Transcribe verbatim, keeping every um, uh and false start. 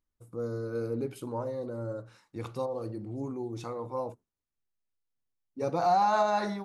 آه، لبس معين، آه، يختار اجيبه له، مش عارف اقف. يا بقى،